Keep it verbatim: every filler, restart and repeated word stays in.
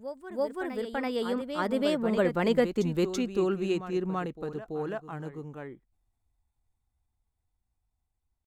ஒவ்வொரு விற்பனையையும் அதுவே உங்கள் வணிகத்தின் வெற்றி தோல்வியை தீர்மானிப்பது போல அணுகுங்கள்.